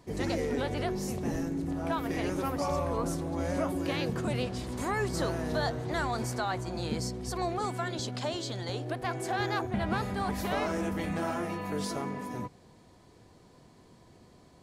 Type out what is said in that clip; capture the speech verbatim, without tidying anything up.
Don't get blooded up too bad. Can't make any promises, of course. Rough game, Quidditch. Brutal, but no one's died in years. Someone will vanish occasionally. But they'll turn up in a month or two. Fight every night for something.